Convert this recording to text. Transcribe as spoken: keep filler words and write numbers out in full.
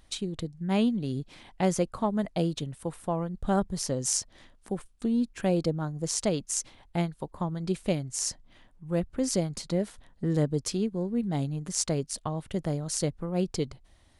constituted mainly as a common agent for foreign purposes, for free trade among the states, and for common defense. Representative liberty will remain in the states after they are separated.